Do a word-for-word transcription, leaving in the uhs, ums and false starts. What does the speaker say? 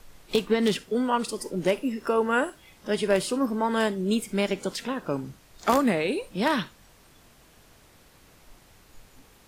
Ik ben dus onlangs tot de ontdekking gekomen dat je bij sommige mannen niet merkt dat ze klaarkomen. Oh nee? Ja.